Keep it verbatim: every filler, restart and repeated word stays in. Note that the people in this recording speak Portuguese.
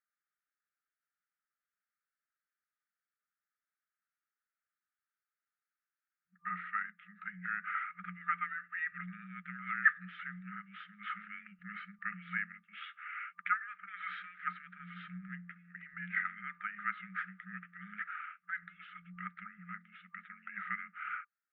Perfeito, entendi. Então vou cá também o híbrido, temos aí os funcionários, deixa eu ver, começam pelos híbridos, porque é uma transição, vai ser uma transição muito imediata e vai ser um choque muito grande na indústria do petróleo, na indústria petrolífera.